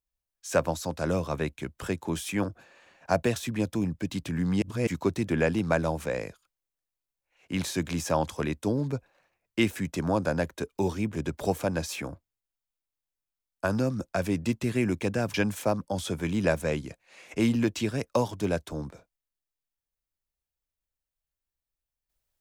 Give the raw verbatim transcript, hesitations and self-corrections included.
S'avançant alors avec précaution, aperçut bientôt une petite lumière du côté de l'allée Malenvers. Il se glissa entre les tombes et fut témoin d'un acte horrible de profanation. Un homme avait déterré le cadavre d'une jeune femme ensevelie la veille, et il le tirait hors de la tombe.